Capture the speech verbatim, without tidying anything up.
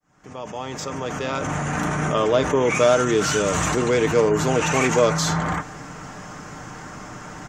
About buying something like that, uh, LiPo battery is a good way to go. It was only twenty bucks.